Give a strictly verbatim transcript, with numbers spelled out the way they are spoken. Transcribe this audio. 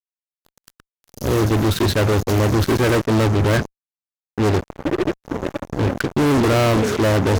जो दूसरी side open है, दूसरी साइड ओपन है पूरा है, ये देखो कितनी बड़ा स्लैब है।